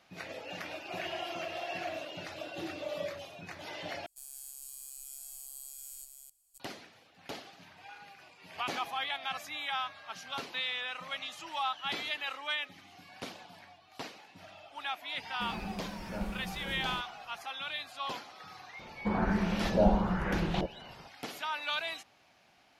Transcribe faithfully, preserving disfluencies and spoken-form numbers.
Baja Fabián García, ayudante de Rubén Insúa. Ahí viene Rubén. Una fiesta. Recibe a, a San Lorenzo. San Lorenzo.